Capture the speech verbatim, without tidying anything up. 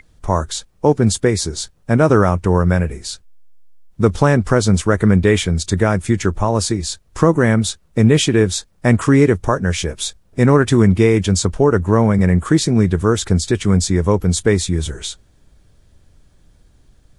parks, open spaces, and other outdoor amenities. The plan presents recommendations to guide future policies, programs, initiatives, and creative partnerships, in order to engage and support a growing and increasingly diverse constituency of open space users.